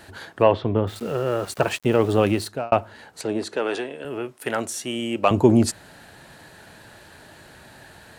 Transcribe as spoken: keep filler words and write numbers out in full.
dvacet osm byl strašný rok z hlediska, z hlediska veřej, financí, bankovnictví.